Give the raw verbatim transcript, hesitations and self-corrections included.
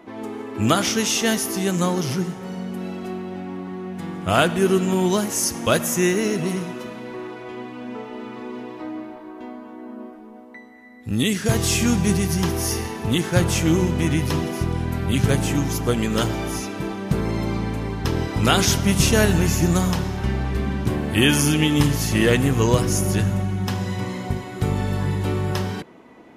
Наше счастье на лжи обернулось потерей. Не хочу бередить, не хочу бередить, не хочу вспоминать наш печальный финал. Изменить я не властен.